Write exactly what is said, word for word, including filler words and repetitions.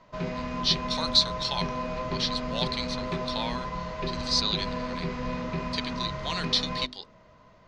She parks her car while she's walking from her car to the facility in the morning. Typically, one or two people